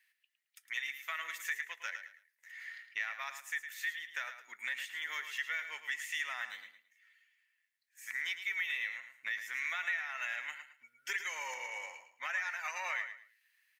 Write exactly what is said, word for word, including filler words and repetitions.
Milí fanoušci hypoték, já vás chci přivítat u dnešního živého vysílání s nikým jiným než s Marianem Drgou. Mariane, ahoj!